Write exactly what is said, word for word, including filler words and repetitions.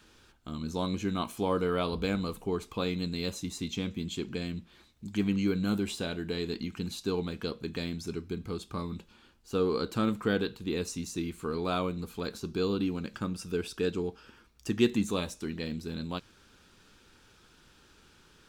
Um, as long as you're not Florida or Alabama, of course, playing in the S E C championship game, giving you another Saturday that you can still make up the games that have been postponed. So a ton of credit to the S E C for allowing the flexibility when it comes to their schedule to get these last three games in. And like